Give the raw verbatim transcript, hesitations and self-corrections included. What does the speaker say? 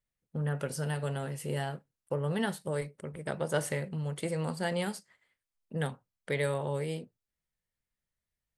una persona con obesidad, por lo menos hoy, porque capaz hace muchísimos años, no, pero hoy